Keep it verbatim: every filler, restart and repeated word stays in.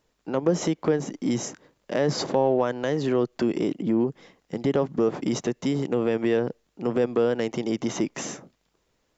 number sequence is S four one nine zero two eight U and date of birth is thirty November November nineteen eighty six